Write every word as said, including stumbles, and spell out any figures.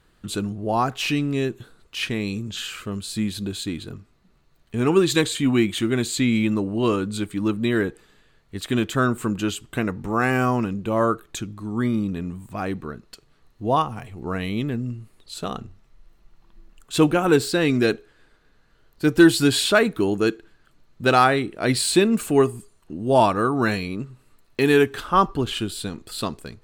and watching it change from season to season. And over these next few weeks, you're going to see in the woods, if you live near it, it's going to turn from just kind of brown and dark to green and vibrant. Why? Rain and sun. So God is saying that that there's this cycle that that I, I send forth water, rain, and it accomplishes something.